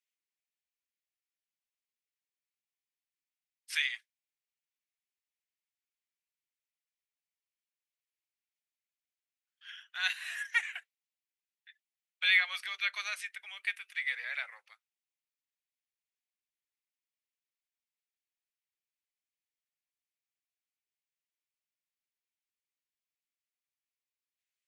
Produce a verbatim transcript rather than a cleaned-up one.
Sí, pero digamos que otra cosa así te- como que te triguea de la ropa.